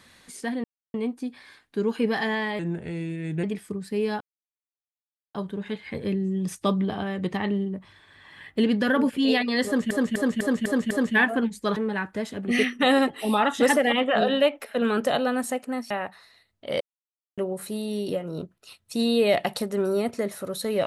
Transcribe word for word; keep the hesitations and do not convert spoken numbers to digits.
سهل ان انت تروحي بقى نادي الفروسية، او تروحي الح- الاسطبل آه، بتاع ال- اللي بيتدربوا فيه. يعني أنا لسه مش لسه مش لسه مش لسه مش لسه مش لسه مش عارفه المصطلح، ما لعبتهاش قبل كده او ما اعرفش بصي، حد انا عايزه اصلا. اقول لك في المنطقه اللي انا ساكنه فيها، وفي يعني في اكاديميات للفروسيه